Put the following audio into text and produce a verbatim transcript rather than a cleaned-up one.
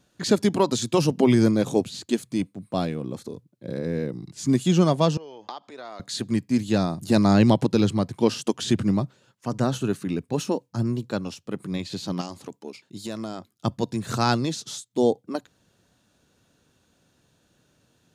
αυτή η πρόταση. Τόσο πολύ δεν έχω σκεφτεί που πάει όλο αυτό. Ε, συνεχίζω να βάζω άπειρα ξυπνητήρια για να είμαι αποτελεσματικός στο ξύπνημα. Φαντάσου ρε φίλε, πόσο ανίκανος πρέπει να είσαι σαν άνθρωπος για να αποτυγχάνεις στο να